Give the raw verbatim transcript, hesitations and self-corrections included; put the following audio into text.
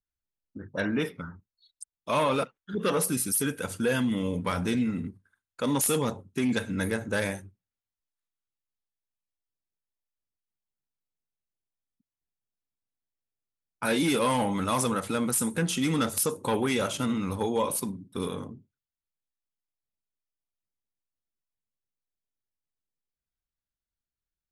متألفة. اه لا، توتال اصلي سلسلة افلام، وبعدين كان نصيبها تنجح النجاح ده يعني. حقيقي اه من اعظم الافلام، بس ما كانش ليه منافسات قوية عشان اللي هو اقصد آه،